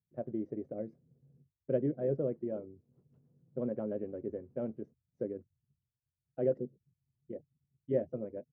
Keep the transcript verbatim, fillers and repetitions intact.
have to be City Stars. But I do. I also like the um, the one that John Legend like is in. That one's just so good. I got to, yeah, yeah, something like that.